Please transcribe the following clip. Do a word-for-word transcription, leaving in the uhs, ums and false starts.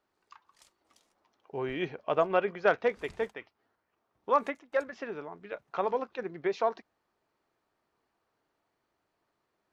Oy, adamları güzel. Tek tek tek tek. Ulan tek tek gelmesenize lan. Bir kalabalık gelin. Bir beş altı